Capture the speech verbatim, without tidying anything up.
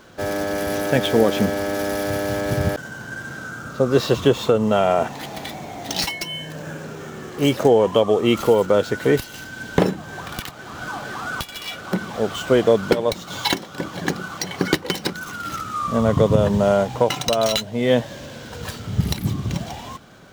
Thanks for watching. So this is just an uh, E-core, double E-core basically. All straight rod ballasts. And I've got a uh, crossbar on here.